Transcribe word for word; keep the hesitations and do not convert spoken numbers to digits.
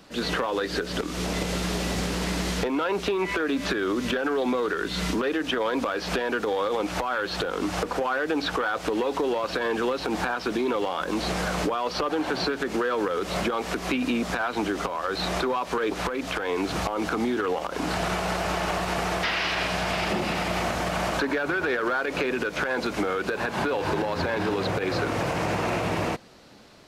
trolley system. In nineteen thirty-two, General Motors, later joined by Standard Oil and Firestone, acquired and scrapped the local Los Angeles and Pasadena lines, while Southern Pacific Railroads junked the P E passenger cars to operate freight trains on commuter lines. Together, they eradicated a transit mode that had built the Los Angeles basin.